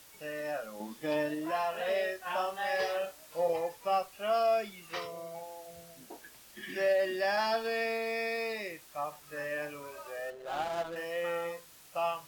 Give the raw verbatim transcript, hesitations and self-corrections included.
terre auquel l'arrête ta mère, oh pas trahison. De l'arrêt, par terre, de l'arrêt, par